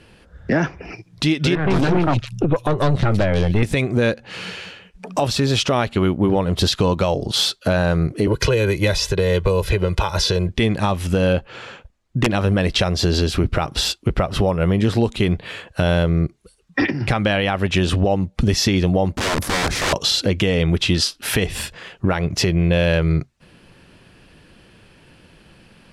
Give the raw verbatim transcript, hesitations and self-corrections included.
Yeah. Do you, do you think, I mean, on, on Canberra then, do you think that, obviously as a striker, we, we want him to score goals. Um, it was clear that yesterday both him and Patterson didn't have the didn't have as many chances as we perhaps we perhaps wanted. I mean, just looking, um, Canberra averages one this season one point four shots a game, which is fifth ranked in. Um,